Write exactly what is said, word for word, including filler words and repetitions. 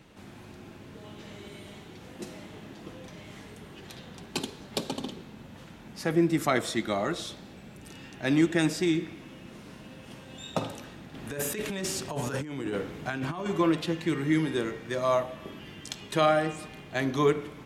seventy-five cigars, and you can see the thickness of the humidor. And how you're going to check your humidor? They are tight and good.